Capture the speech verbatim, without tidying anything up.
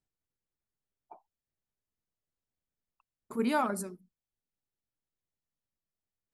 Curiosa.